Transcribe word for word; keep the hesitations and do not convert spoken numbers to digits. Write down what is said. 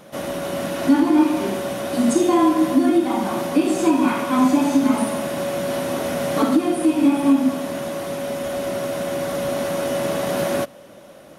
まもなくいちばん乗り場の列車が発車します。お気をつけください。